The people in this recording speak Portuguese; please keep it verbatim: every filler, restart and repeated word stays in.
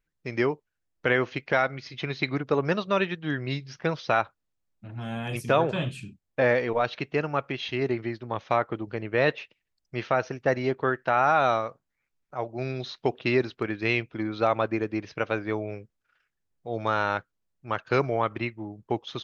entendeu? Pra eu ficar me sentindo seguro, pelo menos na hora de dormir e descansar. Ah, isso é Então, importante. é, eu acho que tendo uma peixeira em vez de uma faca ou de um canivete me facilitaria cortar alguns coqueiros, por exemplo, e usar a madeira deles para fazer um, uma, uma cama ou um abrigo um pouco